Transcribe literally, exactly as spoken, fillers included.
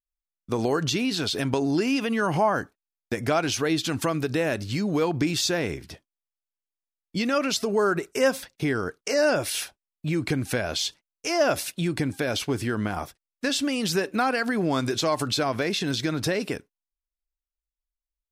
the Lord Jesus and believe in your heart that God has raised him from the dead, you will be saved. You notice the word if here, if you confess, if you confess with your mouth. This means that not everyone that's offered salvation is going to take it.